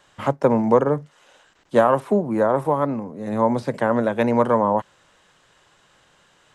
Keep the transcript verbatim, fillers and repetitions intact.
حتى من برّه يعرفوه، يعرفوا عنّه، يعني هو مثلًا كان عامل أغاني مرّة مع واح